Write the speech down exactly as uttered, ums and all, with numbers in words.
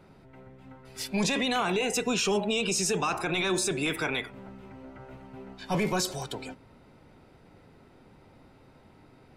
मुझे भी ना आलिया ऐसे कोई शौक नहीं है किसी से बात करने का, उससे बिहेव करने का। अभी बस बहुत हो गया।